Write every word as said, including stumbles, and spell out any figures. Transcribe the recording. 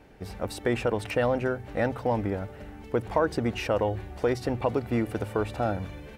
of Space Shuttles Challenger and Columbia, with parts of each shuttle placed in public view for the first time.